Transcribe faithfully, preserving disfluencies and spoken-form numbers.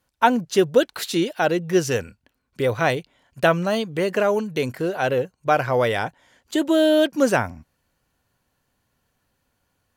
आं जोबोद खुसि आरो गोजोन, बेवहाय दामनाय बेकग्राउन्ड देंखो आरो बारहावाया जोबोद मोजां।